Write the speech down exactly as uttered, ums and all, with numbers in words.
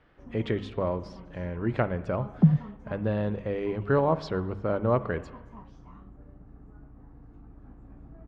H H twelves, and recon intel, and then a Imperial officer with uh, no upgrades.